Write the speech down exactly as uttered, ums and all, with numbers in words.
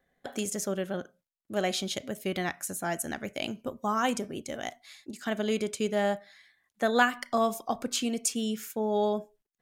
these disordered re- relationship with food and exercise and everything. But why do we do it? You kind of alluded to the the lack of opportunity for